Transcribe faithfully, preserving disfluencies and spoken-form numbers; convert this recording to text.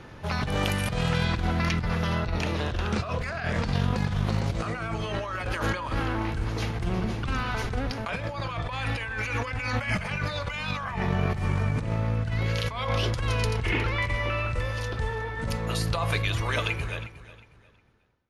Okay. I'm gonna have a little more of that there filling. I think one of my bystanders just went to the bathroom, headed for the bathroom. Folks, the stuffing is really good.